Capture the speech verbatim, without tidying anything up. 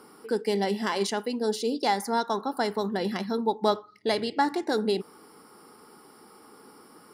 cực kỳ lợi hại so với ngân sĩ già xoa còn có vài phần lợi hại hơn một bậc, lại bị ba cái thần niệm